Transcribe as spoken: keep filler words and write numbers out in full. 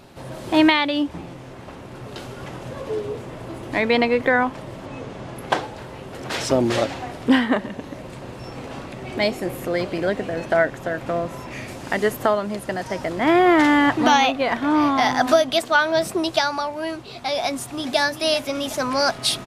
Hey, Maddie. Are you being a good girl? Somewhat. Mason's sleepy. Look at those dark circles. I just told him he's gonna take a nap when but, we get home. Uh, but guess what? I'm gonna sneak out of my room and, and sneak downstairs and eat some lunch.